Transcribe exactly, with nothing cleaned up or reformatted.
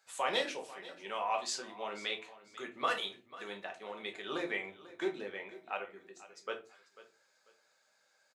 financial freedom. You know, obviously you want to make good money doing that. You want to make a living, good living out of your business. But